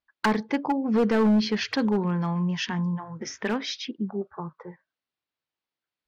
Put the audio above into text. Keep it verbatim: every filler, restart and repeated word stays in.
Artykuł wydał mi się szczególną mieszaniną bystrości i głupoty.